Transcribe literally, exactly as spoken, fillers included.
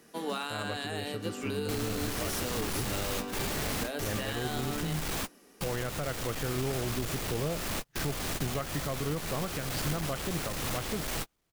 Oynatarak başarılı olduğu futbola çok uzak bir kadro yoktu ama kendisinden başka bir kadro, başka bir